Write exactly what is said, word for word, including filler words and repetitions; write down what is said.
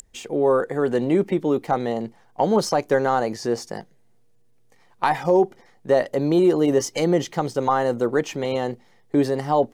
or, or the new people who come in almost like they're non-existent. I hope that immediately this image comes to mind of the rich man who's in hell